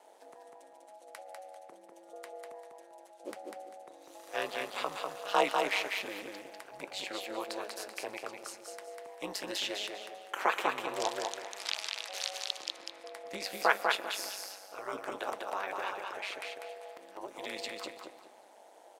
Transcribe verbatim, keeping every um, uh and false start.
And high pressure, a mixture of water and chemicals, into the ship, cracking the rock. These fractures are opened up by high pressure, and what you do is you put